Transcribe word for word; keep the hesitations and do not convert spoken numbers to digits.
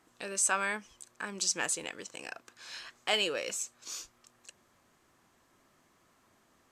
or this summer. I'm just messing everything up. Anyways,